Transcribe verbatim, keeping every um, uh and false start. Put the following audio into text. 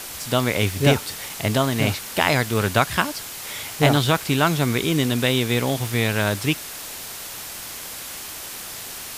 dan weer even dipt. Ja. En dan ineens ja. keihard door het dak gaat. En ja. dan zakt hij langzaam weer in en dan ben je weer ongeveer uh, drie